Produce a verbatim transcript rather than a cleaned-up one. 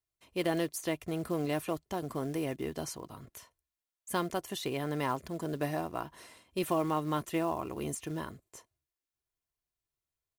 i den utsträckning kungliga flottan kunde erbjuda sådant, samt att förse henne med allt hon kunde behöva i form av material och instrument.